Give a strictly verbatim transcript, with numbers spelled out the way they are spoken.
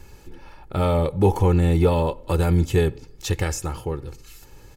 بکنه یا آدمی که شکست نخورده.